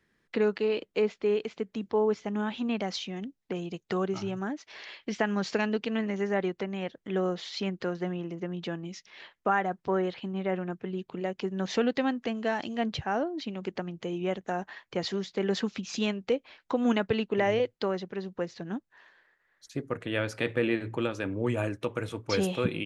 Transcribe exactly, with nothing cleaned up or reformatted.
Creo que este, este tipo o esta nueva generación de directores y Ajá. demás están mostrando que no es necesario tener los cientos de miles de millones para poder generar una película que no solo te mantenga enganchado, sino que también te divierta, te asuste lo suficiente como una película de Sí. todo ese presupuesto, ¿no? Sí, porque ya ves que hay películas de muy alto Sí, presupuesto y